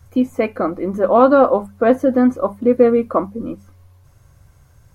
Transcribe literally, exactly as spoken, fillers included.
sixty-second in the order of precedence of livery companies.